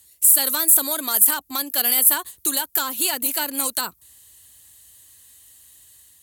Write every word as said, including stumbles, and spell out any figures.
सर्वांसमोर माझा अपमान करण्याचा तुला काही अधिकार नव्हता.